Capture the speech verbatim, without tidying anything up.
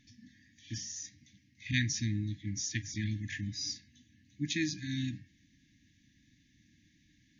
this handsome looking sexy albatross, which is uh,